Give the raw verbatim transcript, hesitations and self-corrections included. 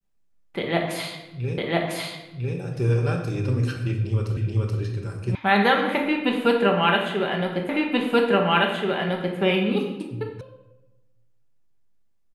متقلقش. ليه؟ متقلقش. ليه؟ لا انت لا انت دمك خفيف، ليه ما تقولي ليه ما تقوليش كده اكيد. ما دام خفيف بالفطرة، معرفش بقى نكت خفيف بالفطرة معرفش بقى نكت، فاهمني؟